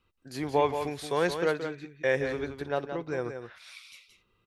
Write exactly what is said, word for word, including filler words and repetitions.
desenvolve funções para é, resolver determinado problema.